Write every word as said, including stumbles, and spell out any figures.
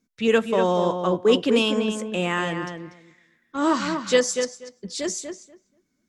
beautiful, beautiful awakenings, awakenings and, and oh, just, just, just, just